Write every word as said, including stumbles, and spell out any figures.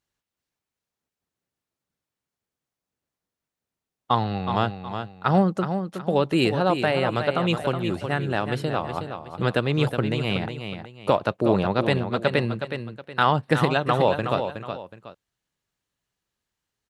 อ๋อเอ้าแต่ปกติถ้าเราไปอ่ะมันก็ต้องมีคนอยู่ที่นั่นแล้วไม่ใช่หรอมันจะไม่มีคนได้ไงอ่ะเกาะตะปูเนี่ยมันก็เป็นมันก็เป็นเอ้าก็เลยแล้วน้องบอกเป็นเกาะ